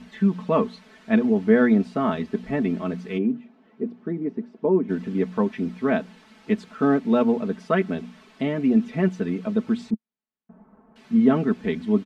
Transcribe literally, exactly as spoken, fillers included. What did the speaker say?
too close, and it will vary in size depending on its age, its previous exposure to the approaching threat, its current level of excitement, and the intensity of the pursuit. Younger pigs will